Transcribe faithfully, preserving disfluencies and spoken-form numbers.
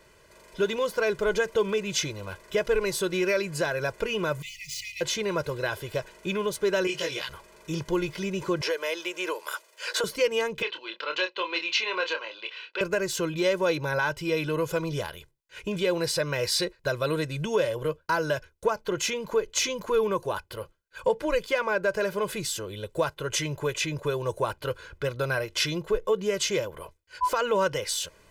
Lo dimostra il progetto Medicinema, che ha permesso di realizzare la prima vera sala cinematografica in un ospedale italiano, il Policlinico Gemelli di Roma. Sostieni anche tu il progetto Medicinema Gemelli per dare sollievo ai malati e ai loro familiari. Invia un sms dal valore di due euro al quattro cinque cinque uno quattro oppure chiama da telefono fisso il quattro cinque cinque uno quattro per donare cinque o dieci euro. Fallo adesso.